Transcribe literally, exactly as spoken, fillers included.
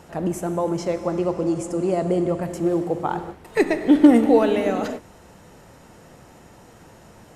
kabisa ambao umeshawahi kuandikwa kwenye historia ya bendi wakati wewe uko pale? Kuolewa.